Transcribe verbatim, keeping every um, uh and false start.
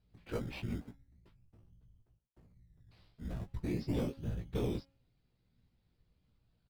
troubleshoot. Now please note that it goes